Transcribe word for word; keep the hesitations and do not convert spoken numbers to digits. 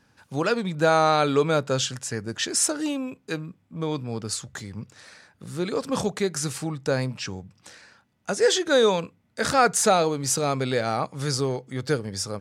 ואולי במידה לא מעטה של צדק, ששרים הם מאוד מאוד עסוקים, ולהיות מחוקק זה פול טיים ג'וב. אז יש היגיון, אחד שר במשרה מלאה, וזו יותר ממשרה